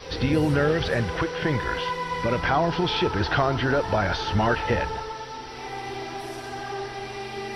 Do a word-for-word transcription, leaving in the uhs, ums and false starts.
steel nerves and quick fingers, but a powerful ship is conjured up by a smart head.